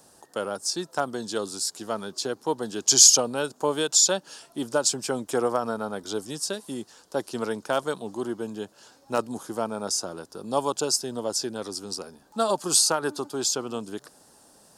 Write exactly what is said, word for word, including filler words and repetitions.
rekuperacji. Tam będzie odzyskiwane ciepło, będzie czyszczone powietrze i w dalszym ciągu kierowane na nagrzewnicę i takim rękawem u góry będzie nadmuchiwane na salę. To nowoczesne, innowacyjne rozwiązanie. No oprócz sali to tu jeszcze będą dwie